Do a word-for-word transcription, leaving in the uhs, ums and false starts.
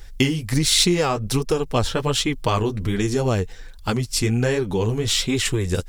এই গ্রীষ্মে আর্দ্রতার পাশাপাশি পারদ বেড়ে যাওয়ায় আমি চেন্নাইয়ের গরমে শেষ হয়ে যাচ্ছি।